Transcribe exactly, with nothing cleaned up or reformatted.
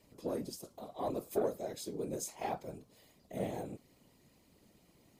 play just on the fourth, actually, when this happened. And